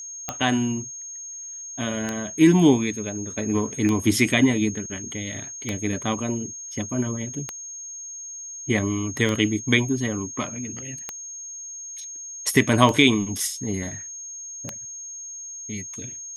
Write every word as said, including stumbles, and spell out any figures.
akan eh, ilmu gitu kan, bukan ilmu, ilmu fisikanya gitu kan, kayak yang kita tahu kan siapa namanya tuh, yang teori Big Bang tuh saya lupa gitu ya. Stephen Hawking, iya itu.